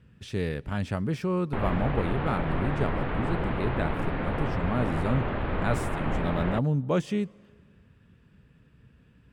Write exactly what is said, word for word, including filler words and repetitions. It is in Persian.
پنجشنبه شد و ما با یه برنامه جوابگوز دیگه در خدمت شما عزیزان هستیم. شنوندمون باشید.